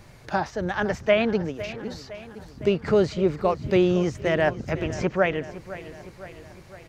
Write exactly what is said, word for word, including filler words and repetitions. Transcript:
and understanding the issues, because you've got bees that are, have been separated